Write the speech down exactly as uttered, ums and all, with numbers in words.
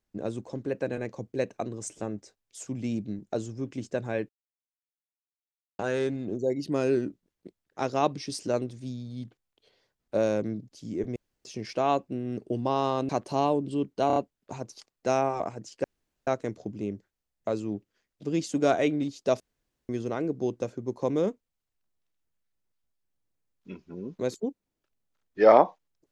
Also komplett dann in ein komplett anderes Land zu leben. Also wirklich dann halt ein, sage ich mal, arabisches Land wie ähm, die Emiratischen Staaten, Oman, Katar und so, da hatte ich, da hatte ich gar, gar kein Problem. Also würde ich sogar eigentlich dafür mir so ein Angebot dafür bekomme, Mhm. weißt du? Ja.